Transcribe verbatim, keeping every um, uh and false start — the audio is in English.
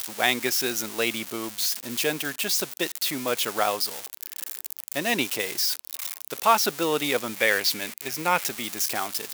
wanguses and lady boobs engender just a bit too much arousal. In any case, the possibility of embarrassment is not to be discounted.